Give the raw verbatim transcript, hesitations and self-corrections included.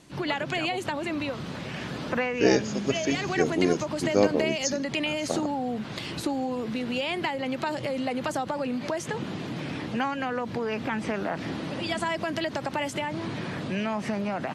Claro, Predial, estamos en vivo. Predial. Predial, bueno, cuénteme un poco usted dónde, dónde tiene su, su vivienda. ¿El año, el año pasado pagó el impuesto? No, no lo pude cancelar. ¿Y ya sabe cuánto le toca para este año? No, señora.